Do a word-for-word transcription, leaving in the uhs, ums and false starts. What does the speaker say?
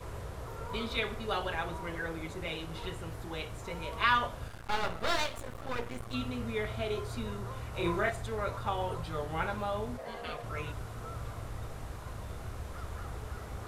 Didn't share with you all what I was wearing earlier today. It was just some sweats to head out. Uh, but for this evening, we are headed to a restaurant called Geronimo. Great.